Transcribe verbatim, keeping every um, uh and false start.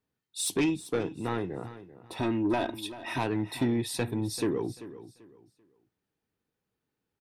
Speedboat Niner, turn left heading two seven zero.